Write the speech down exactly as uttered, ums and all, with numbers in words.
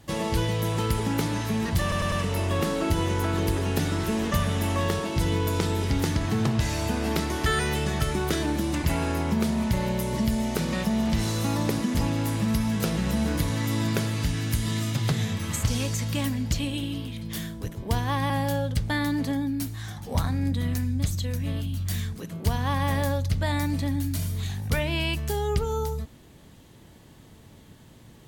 Mistakes are guaranteed with wild abandon. Wonder, mystery with wild abandon. Break the